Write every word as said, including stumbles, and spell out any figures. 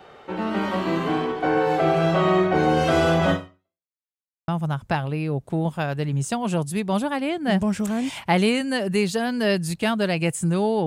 On va en reparler au cours de l'émission aujourd'hui. Bonjour Aline. Bonjour Anne. Aline, des jeunes du camp de la Gatineau